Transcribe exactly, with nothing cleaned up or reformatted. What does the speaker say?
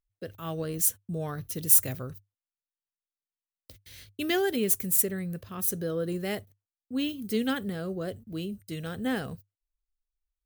but always more to discover. Humility is considering the possibility that we do not know what we do not know.